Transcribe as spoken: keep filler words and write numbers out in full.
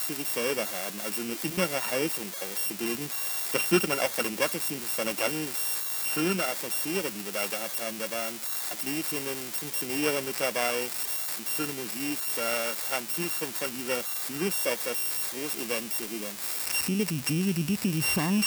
für sich selber haben, also eine innere Haltung auszubilden. Das spürte man auch bei dem Gottesdienst, es war eine ganz schöne Atmosphäre, die wir da gehabt haben. Da waren Athletinnen, Funktionäre mit dabei, schöne Musik, da kam viel von, von dieser Lust auf das Großevent hier rüber. Spiele wie diese, die bieten die Chance,